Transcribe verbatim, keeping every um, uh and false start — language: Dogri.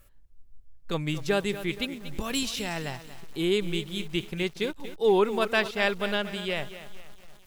कमीजा दी फिटिंग बड़ी शैल ऐ। एह् मिगी दिक्खने च होर मता शैल बनांदी ऐ।